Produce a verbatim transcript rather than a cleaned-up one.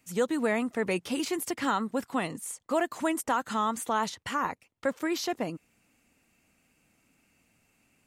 you'll be wearing for vacations to come with Quince. Go to quince.com slash pack for free shipping.